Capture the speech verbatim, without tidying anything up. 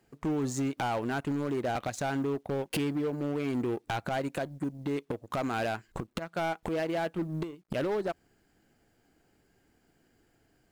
tuuzi awo n'atunuulira akasanduuko k'ebyomuwendo akaali kajjudde okukamala. Ku ttaka kwe yali atudde yalowooza